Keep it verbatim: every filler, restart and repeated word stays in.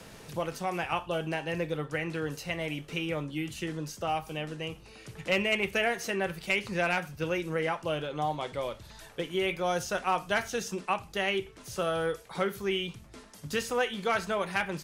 By the time they upload that, then they're going to render in ten eighty p on YouTube and stuff and everything. And then if they don't send notifications out, I have to delete and re-upload it, and oh my god. But yeah guys, so uh, that's just an update. So hopefully, just to let you guys know what happens.